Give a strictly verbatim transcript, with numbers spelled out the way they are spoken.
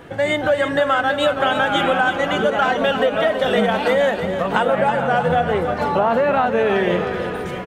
नहीं, इनको हमने मारा नहीं और कान्हा जी बुलाते नहीं तो ताजमहल देख के चले जाते हैं। हेलो राधे राधे राधे राधे।